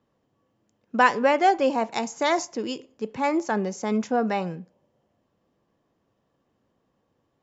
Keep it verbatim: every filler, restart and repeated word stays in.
But whether they have access to it depends on the central bank